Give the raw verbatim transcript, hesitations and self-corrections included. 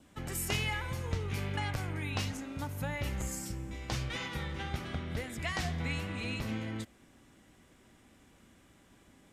To see old memories in my face, there's gotta be